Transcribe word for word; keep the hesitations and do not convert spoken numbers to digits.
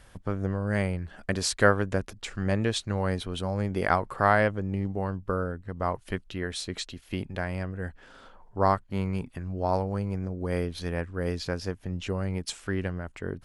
of the moraine, I discovered that the tremendous noise was only the outcry of a newborn berg about fifty or sixty feet in diameter, rocking and wallowing in the waves it had raised as if enjoying its freedom after